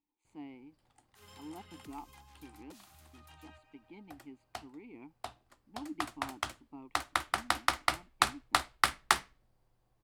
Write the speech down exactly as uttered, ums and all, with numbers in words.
say a leper doctorist was just beginning his career, nobody bothers about his opinion on anything.